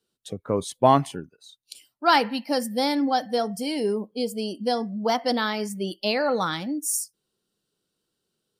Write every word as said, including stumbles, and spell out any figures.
to co-sponsor this. Right, because then what they'll do is the they'll weaponize the airlines